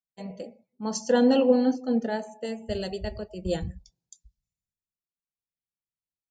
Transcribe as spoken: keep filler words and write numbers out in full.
mostrando algunos contrastes de la vida cotidiana.